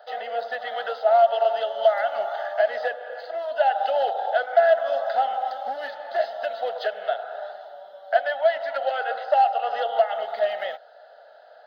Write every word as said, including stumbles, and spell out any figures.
He was sitting with the Sahaba radiallahu anhu, and he said, through that door, a man will come who is destined for Jannah. And they waited a while, and Sa'd radiallahu anhu came in.